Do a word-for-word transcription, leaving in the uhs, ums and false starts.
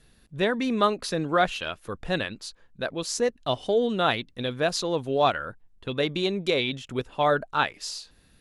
There be monks in Russia, for penance, that will sit a whole night in a vessel of water till they be engaged with hard ice.